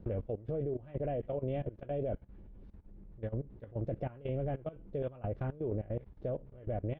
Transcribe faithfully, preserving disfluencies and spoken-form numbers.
เดี๋ยวผมช่วยดูให้ก็ได้โต๊ะนี้จะได้แบบเดี๋ยวเดี๋ยวผมจัดการเองแล้วกันก็เจอมาหลายครั้งอยู่เนี่ยเจ้าแบบเนี้ย